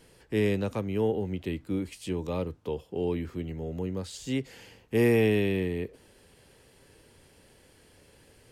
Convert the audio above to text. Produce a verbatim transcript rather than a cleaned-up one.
えー、中身を見ていく必要があるというふうにも思いますし、えー